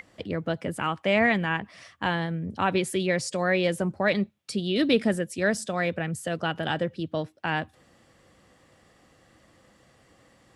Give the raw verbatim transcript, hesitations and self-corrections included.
your book is out there, and that um, obviously your story is important to you because it's your story, but I'm so glad that other people uh,